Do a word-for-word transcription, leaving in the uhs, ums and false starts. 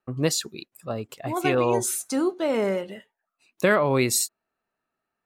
this week. Like, well, I feel they're being stupid. They're always